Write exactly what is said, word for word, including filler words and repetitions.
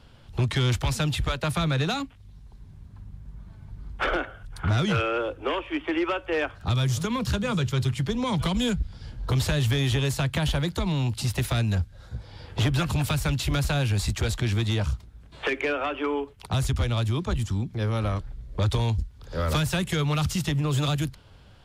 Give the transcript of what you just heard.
Donc euh, je pensais un petit peu à ta femme, elle est là? Bah oui. Euh, non, je suis célibataire. Ah bah justement, très bien, bah tu vas t'occuper de moi, encore mieux. Comme ça, je vais gérer ça cash avec toi, mon petit Stéphane. J'ai besoin qu'on me fasse un petit massage, si tu vois ce que je veux dire. C'est quelle radio? Ah, c'est pas une radio, pas du tout. Et voilà. Bah, attends. Et voilà. Enfin, c'est vrai que mon artiste est venu dans une radio...